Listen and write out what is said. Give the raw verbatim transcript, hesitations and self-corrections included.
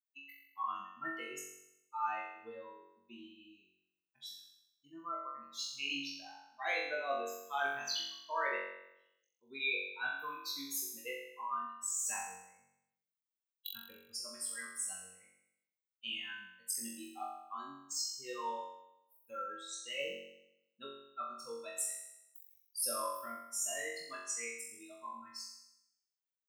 on Mondays, I will be, actually, you know what, we're going to change that. Right in the middle of this podcast recording, we, I'm going to submit it on Saturday. I'm going to post it on my story on Saturday. And it's going to be up until Thursday. Nope, up until Wednesday. So from Saturday to Wednesday, it's going to be up on my